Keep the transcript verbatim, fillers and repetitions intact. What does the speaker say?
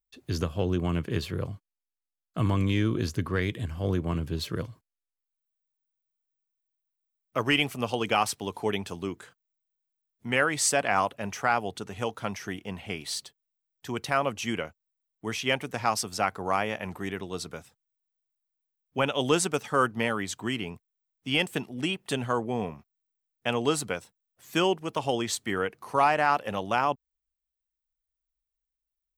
is the Holy One of Israel. Among you is the great and Holy One of Israel. A reading from the Holy Gospel according to Luke. Mary set out and traveled to the hill country in haste, to a town of Judah, where she entered the house of Zachariah and greeted Elizabeth. When Elizabeth heard Mary's greeting, the infant leaped in her womb, and Elizabeth, filled with the Holy Spirit, cried out in a loud